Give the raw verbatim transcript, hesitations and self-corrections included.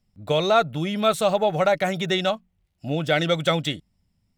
ଗଲା ଦୁଇ ମାସ ହବ ଭଡ଼ା କାହିଁକି ଦେଇନ? ମୁଁ ଜାଣିବାକୁ ଚାହୁଁଚି ।